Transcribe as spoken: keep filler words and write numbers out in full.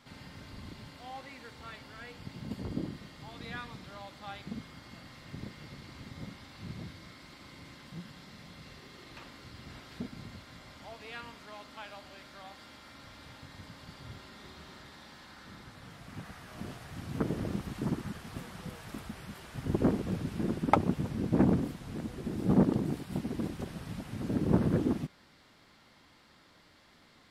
All these are tight, right? All the Allens are all tight. All the Allens are all tight all the way across.